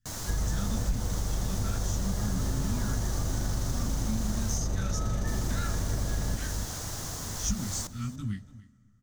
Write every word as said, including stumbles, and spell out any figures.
Choice of the week.